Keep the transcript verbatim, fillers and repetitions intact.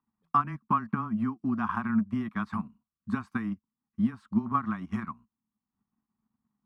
अनेक पल्ट यो उदाहरण दिएका छौं, जस्तै यस गोबरलाई हेरौं।